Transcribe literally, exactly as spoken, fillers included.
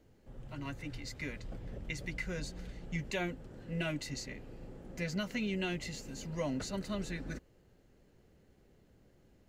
and I think it's good, is because you don't notice it. There's nothing you notice that's wrong. Sometimes with